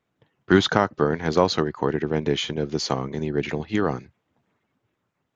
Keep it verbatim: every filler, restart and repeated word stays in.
Bruce Cockburn has also recorded a rendition of the song in the original Huron.